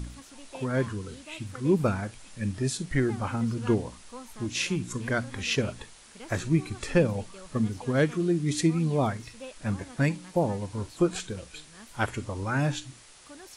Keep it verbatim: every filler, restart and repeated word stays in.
Gradually, she drew back and disappeared behind the door, which she forgot to shut, as we could tell from the gradually receding light and the faint fall of her footsteps after the last